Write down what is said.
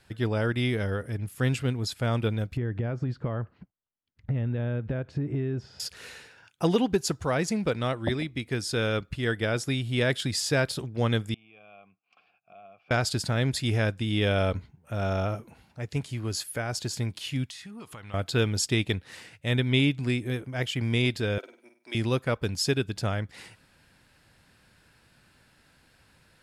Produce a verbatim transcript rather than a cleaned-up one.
irregularity or infringement was found on uh, Pierre Gasly's car. And uh, that is a little bit surprising, but not really, because uh, Pierre Gasly, he actually set one of the um, uh, fastest times. He had the, uh, uh, I think he was fastest in Q two, if I'm not uh, mistaken. And it made it actually made uh, me look up and sit at the time.